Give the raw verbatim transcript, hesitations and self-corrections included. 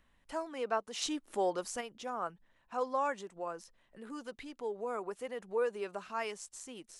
Tell me about the sheepfold of Saint John, how large it was, and who the people were within it worthy of the highest seats.